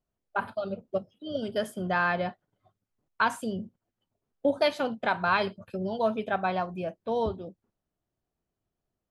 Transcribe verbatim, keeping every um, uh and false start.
Particularmente gosto muito, assim, da área. Assim, por questão de trabalho, porque eu não gosto de trabalhar o dia todo,